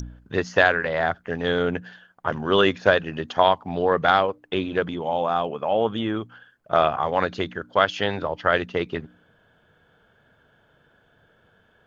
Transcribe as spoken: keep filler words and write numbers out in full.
this Saturday afternoon. I'm really excited to talk more about A E W All Out with all of you. Uh, I want to take your questions. I'll try to take it.